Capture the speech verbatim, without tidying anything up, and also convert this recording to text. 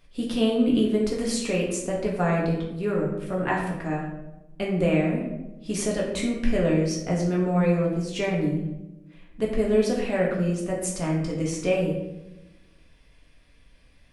He came even to the straits that divided Europe from Africa, and there he set up two pillars as a memorial of his journey, the Pillars of Heracles that stand to this day.